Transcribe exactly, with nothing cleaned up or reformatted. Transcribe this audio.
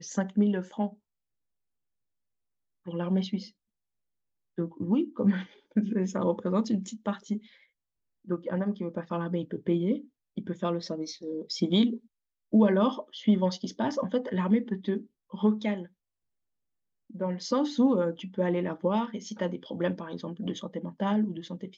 cinq mille francs pour l'armée suisse. Donc oui, comme ça représente une petite partie. Donc un homme qui ne veut pas faire l'armée, il peut payer, il peut faire le service euh, civil, ou alors, suivant ce qui se passe, en fait, l'armée peut te recaler. Dans le sens où euh, tu peux aller la voir, et si tu as des problèmes, par exemple, de santé mentale ou de santé